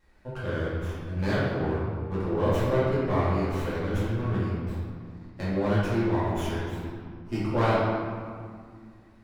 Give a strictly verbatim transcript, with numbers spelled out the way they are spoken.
Okay. In that port, with a well-selected body of sailors and marines, and one or two officers, he quietly